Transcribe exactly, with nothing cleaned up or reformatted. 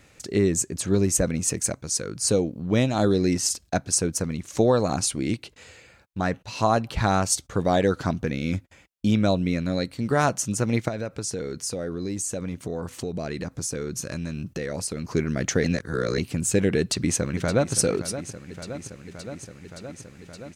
is it's really seventy-six episodes. So when I released episode seventy-four last week, my podcast provider company emailed me and they're like, congrats on seventy-five episodes. So I released seventy-four full-bodied episodes, and then they also included my train that really considered it to be seventy-five episodes.